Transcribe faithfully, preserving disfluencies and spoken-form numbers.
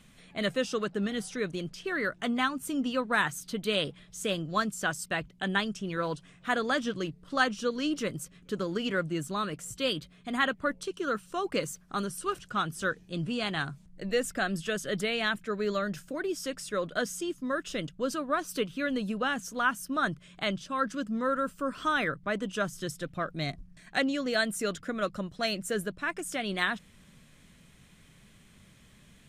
An official with the Ministry of the Interior announcing the arrest today, saying one suspect, a nineteen-year-old, had allegedly pledged allegiance to the leader of the Islamic State and had a particular focus on the SWIFT concert in Vienna. This comes just a day after we learned forty-six-year-old Asif Merchant was arrested here in the U S last month and charged with murder for hire by the Justice Department. A newly unsealed criminal complaint says the Pakistani national